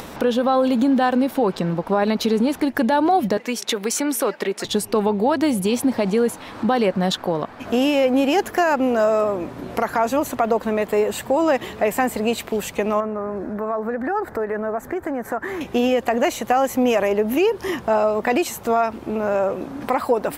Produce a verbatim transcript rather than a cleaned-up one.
проживал легендарный Фокин. Буквально через несколько домов до тысяча восемьсот тридцать шестого года здесь находилась балетная школа. И нередко э, прохаживался под окнами этой школы Александр Сергеевич Пушкин. Он бывал влюблен в ту или иную воспитанницу, и тогда считалось мерой любви э, количество э, проходов.